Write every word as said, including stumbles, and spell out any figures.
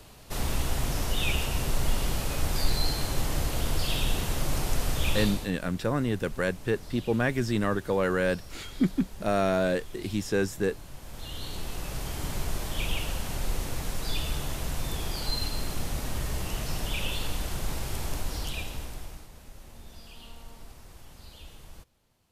And, and I'm telling you, the Brad Pitt People magazine article I read, uh, he says that